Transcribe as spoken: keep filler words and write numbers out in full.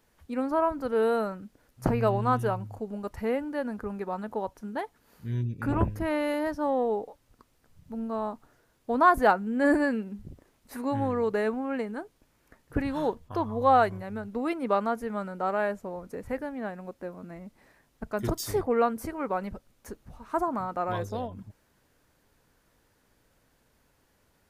이런 사람들은 자기가 원하지 음, 않고 뭔가 대행되는 그런 게 많을 것 같은데 음, 그렇게 음, 해서 뭔가 원하지 않는 죽음으로 음. 내몰리는? 그리고 또 뭐가 아, 있냐면 노인이 많아지면은 나라에서 이제 세금이나 이런 것 때문에 약간 그치. 처치곤란 취급을 많이 받- 하잖아 나라에서. 맞아.